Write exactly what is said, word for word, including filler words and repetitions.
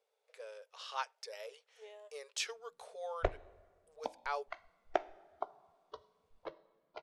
a hot day, yeah. and to record without